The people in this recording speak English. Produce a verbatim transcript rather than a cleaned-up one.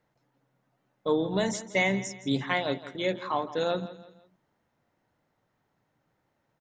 A woman stands behind a clear counter.